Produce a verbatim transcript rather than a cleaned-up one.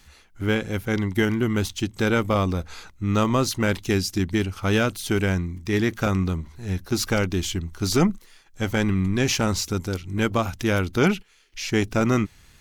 ve efendim gönlü mescitlere bağlı, namaz merkezli bir hayat süren delikanlım, e, kız kardeşim, kızım efendim ne şanslıdır, ne bahtiyardır. Şeytanın